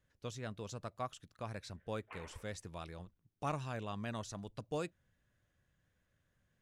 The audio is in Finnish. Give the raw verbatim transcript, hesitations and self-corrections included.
Tosiaan tuo sata kaksikymmentäkahdeksan poikkeusfestivaali on parhaillaan menossa, mutta poik-